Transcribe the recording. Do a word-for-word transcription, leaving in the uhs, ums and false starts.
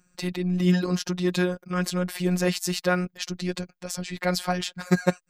in Lille und studierte neunzehnhundertvierundsechzig dann, studierte, das ist natürlich ganz falsch,